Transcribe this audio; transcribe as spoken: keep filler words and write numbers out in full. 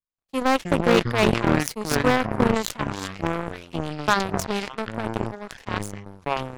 He liked the great gray house whose square corner trash vines made it look like an old castle.